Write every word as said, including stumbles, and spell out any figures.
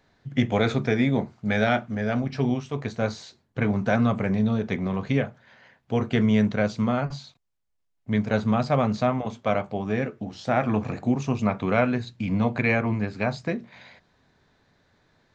Y por eso te digo, me da, me da mucho gusto que estás preguntando, aprendiendo de tecnología, porque mientras más, mientras más avanzamos para poder usar los recursos naturales y no crear un desgaste,